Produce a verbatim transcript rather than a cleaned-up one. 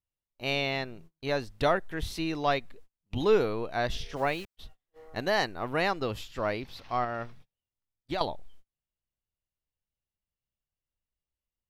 and he has darker sea-like blue as stripes, and then around those stripes are yellow.